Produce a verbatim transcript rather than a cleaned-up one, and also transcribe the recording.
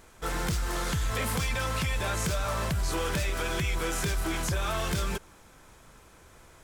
If we don't kid ourselves, will they believe us if we tell them?